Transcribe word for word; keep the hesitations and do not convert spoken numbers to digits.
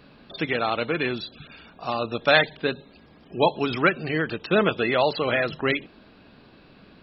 to get out of it is uh, the fact that what was written here to Timothy also has great